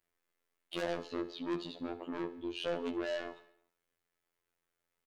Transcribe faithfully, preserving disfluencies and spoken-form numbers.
quarante-sept lotissement Clos de Chambrivard